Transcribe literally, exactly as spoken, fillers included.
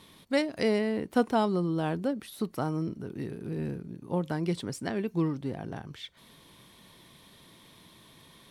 Ve e, Tatavlalılar da sultanın e, e, oradan geçmesinden öyle gurur duyarlarmış.